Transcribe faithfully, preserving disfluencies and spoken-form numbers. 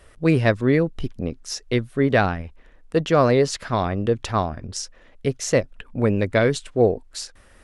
We have real picnics every day, the jolliest kind of times, except when the ghost walks.